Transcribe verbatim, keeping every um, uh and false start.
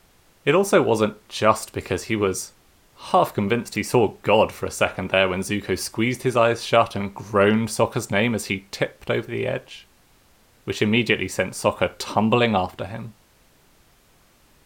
It also wasn't just because he was half convinced he saw God for a second there when Zuko squeezed his eyes shut and groaned Sokka's name as he tipped over the edge, which immediately sent Sokka tumbling after him.